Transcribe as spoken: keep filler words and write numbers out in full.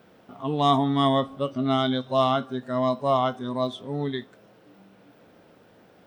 اللهم وفقنا لطاعتك وطاعة رسولك